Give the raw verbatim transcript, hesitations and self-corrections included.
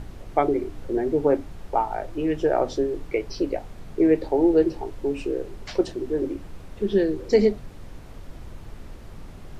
班里，可能就会把音乐治疗师给替掉，因为投入跟产出是不成正比。就是这些